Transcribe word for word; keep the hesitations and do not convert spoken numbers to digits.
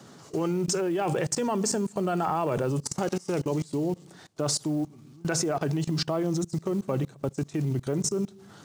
Und äh, ja, erzähl mal ein bisschen von deiner Arbeit. Also zurzeit ist es ja, glaube ich, so, dass du, dass ihr halt nicht im Stadion sitzen könnt, weil die Kapazitäten begrenzt sind.